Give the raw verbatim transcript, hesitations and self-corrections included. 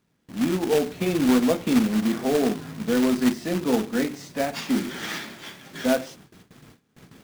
You, O king, were looking, and behold, there was a single great statue. That's